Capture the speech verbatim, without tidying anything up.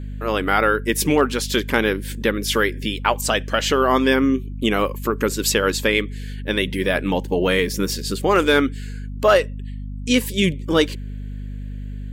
really matter. It's more just to kind of demonstrate the outside pressure on them, you know, for because of Sarah's fame, and they do that in multiple ways, and this is just one of them. But if you, like,